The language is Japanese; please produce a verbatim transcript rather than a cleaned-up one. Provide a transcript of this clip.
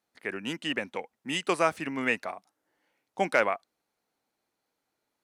ける人気イベントミート・ザ・フィルムメーカー。今回は